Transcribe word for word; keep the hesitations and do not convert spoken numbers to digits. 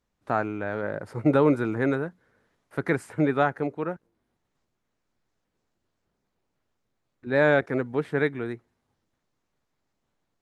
بتاع الصن داونز اللي هنا ده. فاكر السنة ضاع كام كرة؟ اللي هي كانت بوش رجله دي.